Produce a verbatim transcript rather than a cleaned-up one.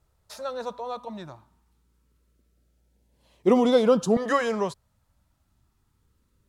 신앙에서 떠날 겁니다. 여러분, 우리가 이런 종교인으로서